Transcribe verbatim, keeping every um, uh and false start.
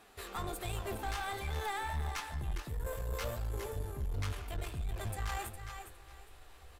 Almost make me fall in love. You got me hypnotized.